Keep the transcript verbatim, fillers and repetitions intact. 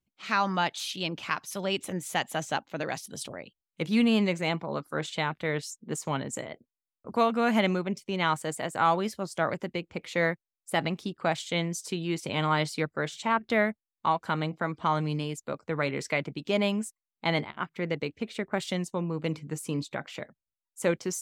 how much she encapsulates and sets us up for the rest of the story. If you need an example of first chapters, this one is it. We'll go ahead and move into the analysis. As always, we'll start with the big picture, seven key questions to use to analyze your first chapter, all coming from Paula Munet's book, The Writer's Guide to Beginnings. And then after the big picture questions, we'll move into the scene structure. So to